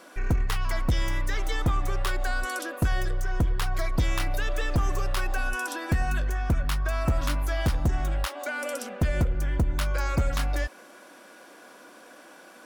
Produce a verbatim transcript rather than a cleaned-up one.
Какие деньги могут быть дороже цели? Какие цепи могут быть дороже веры? Дороже цели, дороже веры, дороже цели.